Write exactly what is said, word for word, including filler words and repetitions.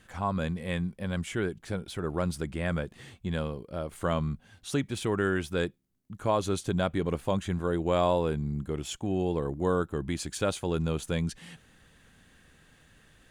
common, and, and I'm sure it sort of runs the gamut, you know, uh, from sleep disorders that cause us to not be able to function very well and go to school or work or be successful in those things.